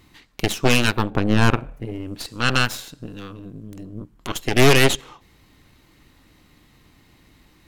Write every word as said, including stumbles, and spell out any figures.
que suelen acompañar eh, semanas eh, posteriores